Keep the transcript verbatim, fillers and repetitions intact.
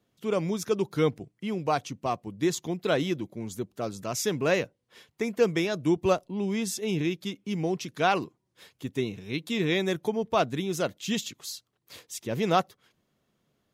Música do Campo e um bate-papo descontraído com os deputados da Assembleia, tem também a dupla Luiz Henrique e Monte Carlo, que tem Rick Renner como padrinhos artísticos. Schiavinato